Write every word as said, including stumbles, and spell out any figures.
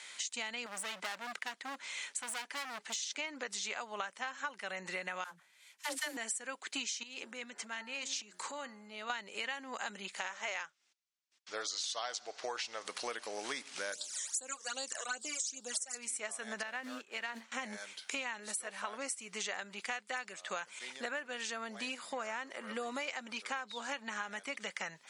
شتیانەی وزەی دابین بکات و سەزاکان و پشتکێن بە دژی ئەو وڵاتە هەڵگەڕێندرێنەوە. هەرچەندە سەرۆکوتیشی بێمتمانەیەکی کۆن نێوان ئێران و ئەمریکا هەیە. There's a sizable portion of the political elite that سەرۆک دەڵێت ڕادەیەکی بەرچاوی سیاسەتمەدارانی ئێران هەن پێیان لەسەر هەڵوێستی دژە ئەمریکا داگرتووە لەبەر بەرژەوەندی خۆیان لۆمەی ئەمریکا بۆ هەر نەهامەتێک دەکەن.